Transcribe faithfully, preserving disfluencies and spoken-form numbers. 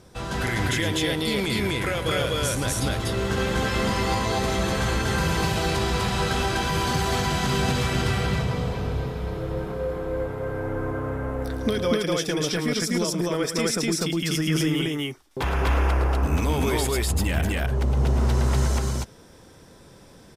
Крымчане имеют право знать. Ну и давайте, ну, давайте начнем наш эфир с главных новостей, новостей событий, событий и заявлений. Новость дня.